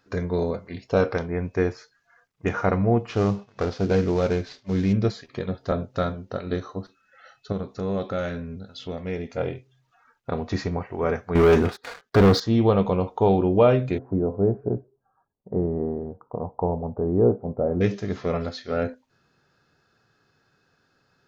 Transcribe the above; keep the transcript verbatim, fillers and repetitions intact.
Tengo en mi lista de pendientes viajar mucho. Parece que hay lugares muy lindos y que no están tan, tan lejos. Sobre todo acá en, en Sudamérica hay, hay muchísimos lugares muy bellos. Pero sí, bueno, conozco Uruguay, que fui dos veces. Eh, conozco Montevideo y Punta del Este, que fueron las ciudades.